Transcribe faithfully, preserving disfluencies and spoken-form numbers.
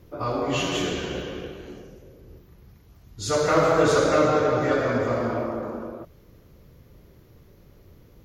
A ujrzycie. Zaprawdę, zaprawdę powiadam wam,